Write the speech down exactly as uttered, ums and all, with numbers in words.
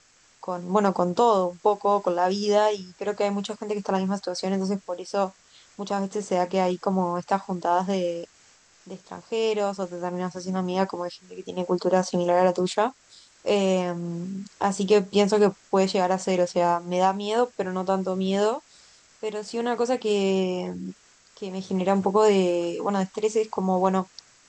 con, bueno, con todo, un poco, con la vida, y creo que hay mucha gente que está en la misma situación, entonces por eso muchas veces se da que hay como estas juntadas de, de extranjeros, o te terminas haciendo amiga como de gente que tiene cultura similar a la tuya. Eh, Así que pienso que puede llegar a ser, o sea, me da miedo, pero no tanto miedo, pero sí una cosa que, que me genera un poco de, bueno, de estrés es como, bueno,